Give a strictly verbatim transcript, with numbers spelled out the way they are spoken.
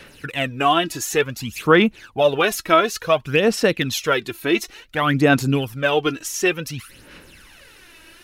and nine to seventy-three, while the West Coast copped their second straight defeat, going down to North Melbourne seventy.